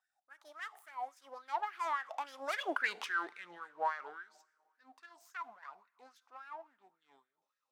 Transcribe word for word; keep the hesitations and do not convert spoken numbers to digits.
Lucky Luck says you will never have any living creature in your waters until someone is drowned in you.